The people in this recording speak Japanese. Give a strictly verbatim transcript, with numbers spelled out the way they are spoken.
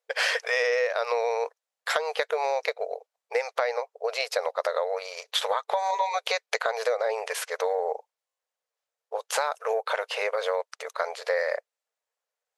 で、あの、観客も結構年配のおじいちゃんの方が多い、ちょっと若者向けって感じではないんですけど、ザ・ローカル競馬場っていう感じで、